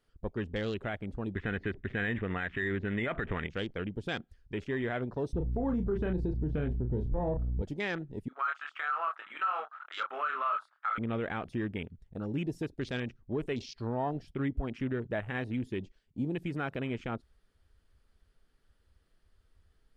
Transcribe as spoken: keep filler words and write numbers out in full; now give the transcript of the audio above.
Booker's barely cracking twenty percent assist percentage when last year he was in the upper twenties, right? thirty percent. This year you're having close to forty percent assist percentage for Chris Paul, which again, if you watch this channel often, you know your boy loves having another out to your game. An elite assist percentage with a strong three-point shooter that has usage, even if he's not getting his shots